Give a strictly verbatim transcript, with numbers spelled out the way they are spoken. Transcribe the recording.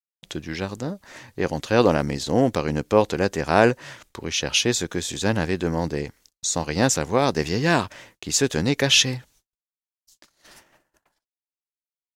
du jardin et rentrèrent dans la maison par une porte latérale pour y chercher ce que Suzanne avait demandé, sans rien savoir des vieillards qui se tenaient cachés.